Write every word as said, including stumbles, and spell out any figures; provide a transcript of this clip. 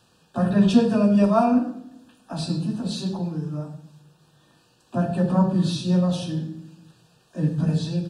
Perché il cielo della mia valle ha sentito se commuova, perché proprio il sia lassù è il presepe